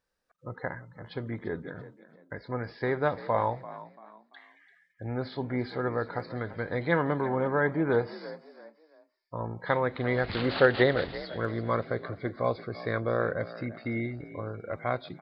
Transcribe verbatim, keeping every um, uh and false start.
Okay, that should be good there. Alright, so I'm going to save that file. And this will be sort of our custom event. Again, remember, whenever I do this, um, kind of like, you know, you have to restart Daemons whenever you modify config files for Samba or F T P or Apache.